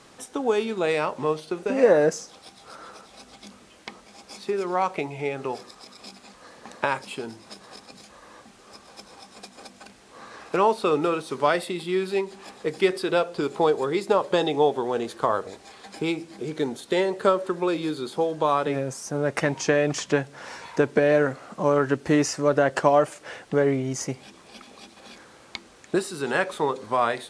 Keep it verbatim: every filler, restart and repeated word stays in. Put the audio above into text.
That's the way you lay out most of the hair. Yes. See the rocking handle action. And also notice the vise he's using, it gets it up to the point where he's not bending over when he's carving. He, he can stand comfortably, use his whole body. Yes, and I can change the, the bear or the piece what I carve very easy. This is an excellent vise